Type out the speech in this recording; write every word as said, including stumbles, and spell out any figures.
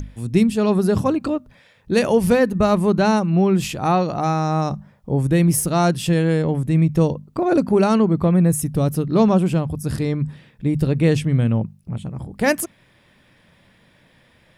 העובדים שלו, וזה יכול לקרות לעובד בעבודה מול שאר העובדי משרד שעובדים איתו. קורה לכולנו בכל מיני סיטואציות, לא משהו שאנחנו צריכים להתרגש ממנו. מה שאנחנו כן צריכים